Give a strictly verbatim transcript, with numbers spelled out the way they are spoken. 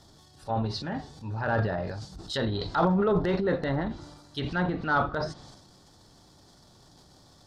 Form इसमें भरा जाएगा। चलिए अब हम लोग देख लेते हैं कितना कितना आपका